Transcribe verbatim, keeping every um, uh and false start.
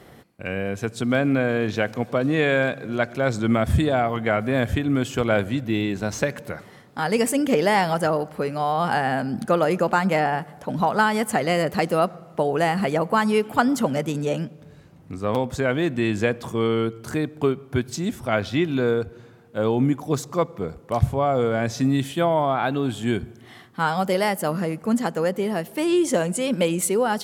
Euh, cette semaine, euh, j'ai accompagné euh, la classe de ma fille à regarder un film sur la vie des insectes. 啊，呢個星期咧，我就陪我誒個女嗰班嘅同學啦，一齊咧就睇到一部咧係有關於昆蟲嘅電影。Nous avons observé des êtres très petits, fragiles, euh, au microscope, parfois euh, insignifiants à nos yeux. 嚇，我哋咧就係觀察到一啲係非常之微小啊、